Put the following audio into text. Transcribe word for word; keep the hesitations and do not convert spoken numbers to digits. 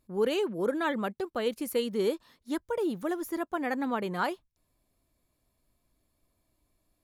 ஒரே ஒரு நாள் மட்டும் பயிற்சி செய்து எப்படி இவ்வளவு சிறப்பா நடனமாடினாய்?